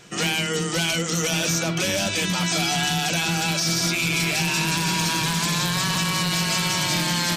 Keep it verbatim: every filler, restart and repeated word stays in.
Asamblea de Majaras.